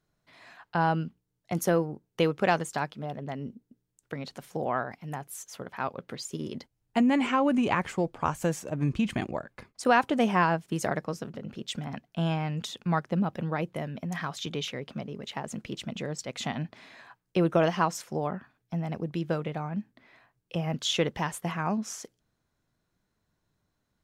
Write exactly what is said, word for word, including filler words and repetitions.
Um, and so they would put out this document and then bring it to the floor, and that's sort of how it would proceed. And then how would the actual process of impeachment work? So after they have these articles of impeachment and mark them up and write them in the House Judiciary Committee, which has impeachment jurisdiction, it would go to the House floor, and then it would be voted on. And should it pass the House,